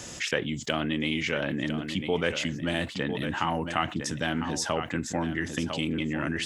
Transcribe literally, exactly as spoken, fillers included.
that you've done in Asia and, and the people that you've met and, and how talking to them has helped inform your thinking and your understanding